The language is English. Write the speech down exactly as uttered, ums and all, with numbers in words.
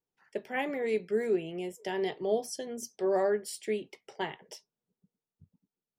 The primary brewing is done at Molson's Burrard Street plant.